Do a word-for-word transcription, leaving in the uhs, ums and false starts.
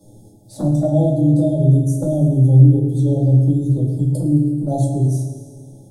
Son travail d'auteur et d'éditeur lui a valu à plusieurs reprises le prix Claude Clausewitz.